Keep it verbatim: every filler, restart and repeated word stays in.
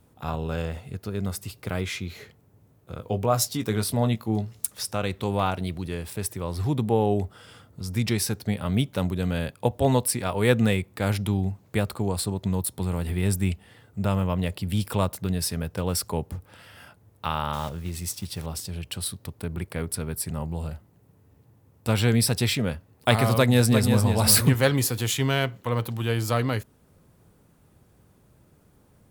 ale je to jedna z tých krajších oblastí, takže v Smolníku v starej továrni bude festival s hudbou, s dý džej setmi a my tam budeme o polnoci a o jednej každú piatkovú a sobotnú noc pozorovať hviezdy. Dáme vám nejaký výklad, donesieme teleskop a vy zistíte vlastne, že čo sú to tie blikajúce veci na oblohe. Takže my sa tešíme. Aj keď to tak neznie z môjho hlasu. Veľmi sa tešíme, podľa mňa to bude aj zaujímavé.